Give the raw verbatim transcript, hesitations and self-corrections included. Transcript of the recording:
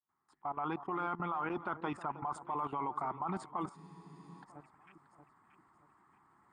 Spalale troleame la veta, taisa mas pala jaloka manis pal